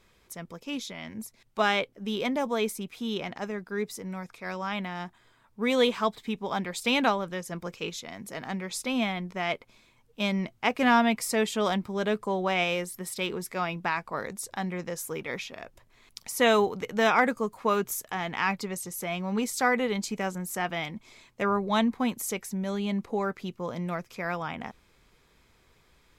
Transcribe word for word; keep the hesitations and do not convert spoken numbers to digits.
its implications. But the N double A C P and other groups in North Carolina really helped people understand all of those implications and understand that in economic, social, and political ways, the state was going backwards under this leadership. So the article quotes an activist as saying, when we started in two thousand seven, there were one point six million poor people in North Carolina.